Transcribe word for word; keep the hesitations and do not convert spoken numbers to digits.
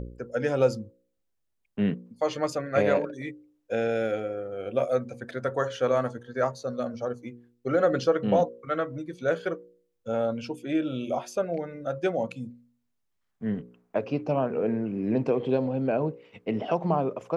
تبقى ليها لازمة. ما إمم. ينفعش مثلًا آجي آآ أقول إيه، آآ لأ أنت فكرتك وحشة، لأ أنا فكرتي أحسن، لأ مش عارف إيه، كلّنا بنشارك بعض، إمم. كلّنا بنيجي في الآخر آآ نشوف إيه الأحسن ونقدّمه أكيد. إمم. أكيد طبعًا ال اللي أنت قُلته ده مهم أوي، الحُكم على الأفكار